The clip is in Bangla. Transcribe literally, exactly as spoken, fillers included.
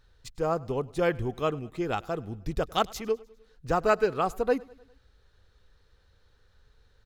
জিনিসটা দরজায় ঢোকার মুখে রাখার বুদ্ধিটা কার ছিল? যাতায়াতের রাস্তাটাই